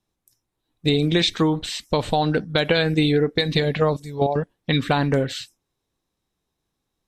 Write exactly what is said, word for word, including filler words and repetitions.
The English troops performed better in the European theatre of the war in Flanders.